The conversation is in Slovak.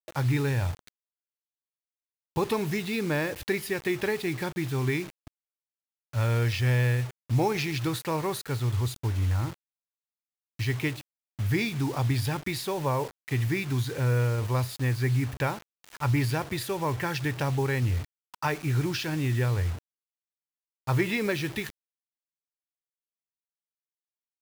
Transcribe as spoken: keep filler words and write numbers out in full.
a Gilead. Potom vidíme v tridsiatej tretej kapitoli, že Mojžiš dostal rozkaz od Hospodina, že keď vyjdu, aby zapisoval, keď vyjdu z, e, vlastne z Egypta, aby zapisoval každé táborenie, aj ich rúšanie ďalej. A vidíme, že tých